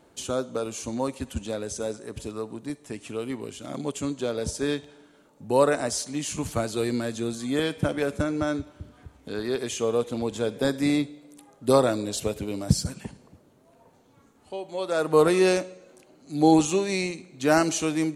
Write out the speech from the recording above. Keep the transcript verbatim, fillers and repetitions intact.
شاید برای شما که تو جلسه از ابتدا بودید تکراری باشه، اما چون جلسه بار اصلیش رو فضای مجازیه، طبیعتاً من یه اشارات مجددی دارم نسبت به مسئله. خب ما درباره موضوعی جمع شدیم